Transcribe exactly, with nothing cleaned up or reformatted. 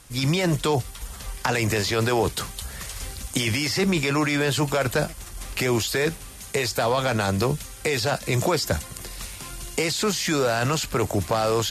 seguimiento a la intención de voto. Y dice Miguel Uribe en su carta que usted estaba ganando esa encuesta. Esos ciudadanos preocupados